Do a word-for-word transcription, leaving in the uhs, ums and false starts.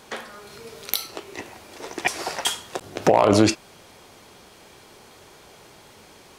Boah, also ich